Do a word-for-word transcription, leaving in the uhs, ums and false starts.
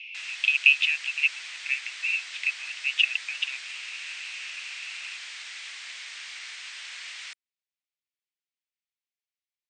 तीन चार public friend हुए, उसके बाद में चार पाँच आ गए।